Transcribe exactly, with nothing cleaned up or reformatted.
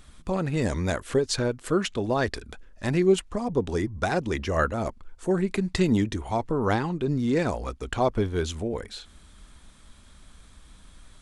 Upon him that Fritz had first alighted, and he was probably badly jarred up, for he continued to hop around and yell at the top of his voice.